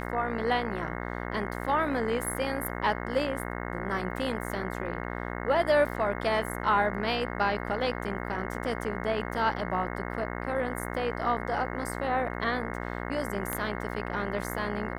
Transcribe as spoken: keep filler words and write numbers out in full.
for millennia, and formally since at least the nineteenth century. Weather forecasts are made by collecting quantitative data about the current state of the atmosphere and using scientific understanding